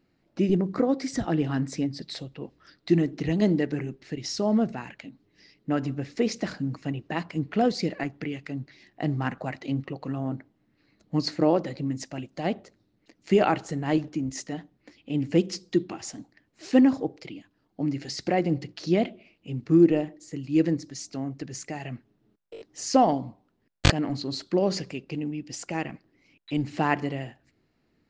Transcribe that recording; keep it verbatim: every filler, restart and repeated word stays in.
Die Demokratiese Alliansie in Sesotho doen 'n dringende beroep vir die samewerking na die bevestiging van die back-and-closure uitbreking in Markwart en Klokkelaan. Ons vra dat die munisipaliteit, veeartsenydienste en wetstoepassing vinnig optree om die verspreiding te keer en boere se lewensbestaan te beskerm. Saam kan ons ons plaaslike ekonomie beskerm en verdere